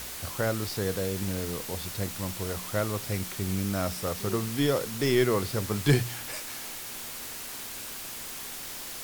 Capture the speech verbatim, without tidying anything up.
jag själv ser dig nu och så tänker man på jag själv och tänker kring min näsa. För då, det är ju då till exempel du